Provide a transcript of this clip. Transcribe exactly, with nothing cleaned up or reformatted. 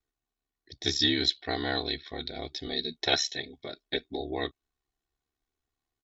It is used primarily for the automated testing, but it will work.